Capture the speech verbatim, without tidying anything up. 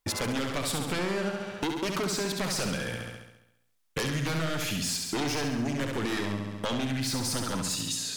espagnole par son père et écossaise par sa mère. Elle lui donna un fils, Eugène Louis Napoléon, en mille huit cent cinquante-six.